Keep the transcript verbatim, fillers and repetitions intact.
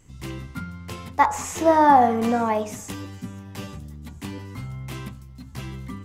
That's so nice.